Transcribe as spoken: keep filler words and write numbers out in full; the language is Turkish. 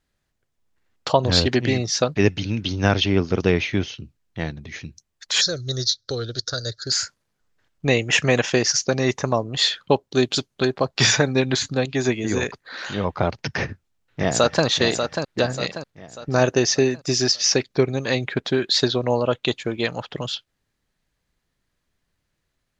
Thanos Evet. gibi bir Bir insan. bir de bin, binlerce yıldır da yaşıyorsun. Yani düşün. Düşünsene minicik boylu bir tane kız. Neymiş? Manifest'ten eğitim almış. Hoplayıp zıplayıp Akgezenlerin üstünden geze geze. Yok. Yok artık. Yani. Zaten şey zaten yani zaten zaten neredeyse dizi sektörünün en kötü sezonu olarak geçiyor Game of Thrones.